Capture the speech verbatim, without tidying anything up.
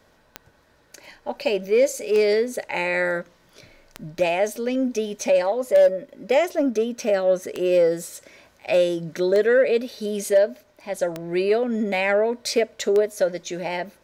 Okay, this is our Dazzling Details, and Dazzling Details is a glitter adhesive, has a real narrow tip to it so that you have